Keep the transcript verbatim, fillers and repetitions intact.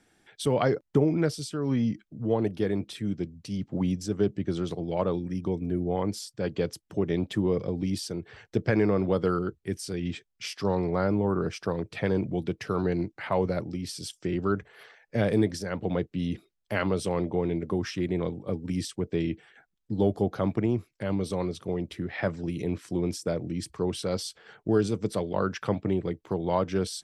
So I don't necessarily want to get into the deep weeds of it because there's a lot of legal nuance that gets put into a, a lease, and depending on whether it's a strong landlord or a strong tenant will determine how that lease is favored. Uh, an example might be Amazon going and negotiating a, a lease with a local company. Amazon is going to heavily influence that lease process. Whereas if it's a large company like Prologis,